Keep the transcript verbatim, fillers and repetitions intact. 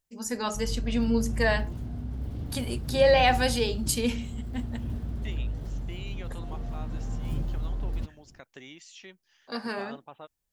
Se você gosta desse tipo de música que, que eleva a gente. Sim, sim, eu tô numa fase assim que eu não tô ouvindo música triste. Aham. Ano passado